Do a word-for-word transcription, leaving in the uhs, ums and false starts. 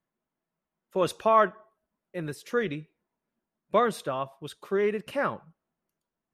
For his part in this treaty, Bernstorff was created count.